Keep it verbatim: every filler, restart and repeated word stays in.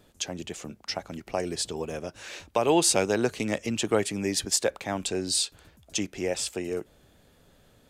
change a different track on your playlist or whatever. But also they're looking at integrating these with step counters, G P S for your